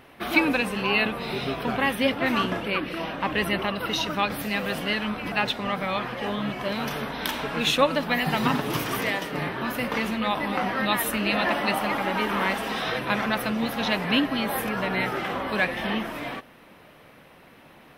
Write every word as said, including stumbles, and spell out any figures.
Filme brasileiro, foi um prazer pra mim ter apresentado no Festival de Cinema Brasileiro, uma cidade como Nova York, que eu amo tanto. E o show da Vanessa Marta foi um sucesso, né? Com certeza o, no, o nosso cinema está crescendo cada vez mais. A nossa música já é bem conhecida, né, por aqui.